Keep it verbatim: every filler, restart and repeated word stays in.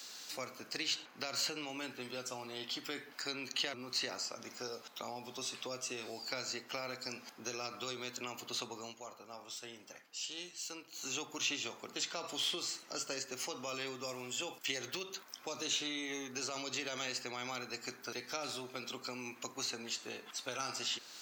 foarte triști, dar sunt momente în viața unei echipe când chiar nu-ți iasă. Adică am avut o situație, o ocazie clară când de la doi metri n-am putut să o băgăm în poartă, n-am vrut să intre. Și sunt jocuri și jocuri. Deci capul sus, asta este fotbal, e doar un joc pierdut. Poate și dezamăgirea mea este mai mare decât de cazul, pentru că îmi făcusem niște speranțe și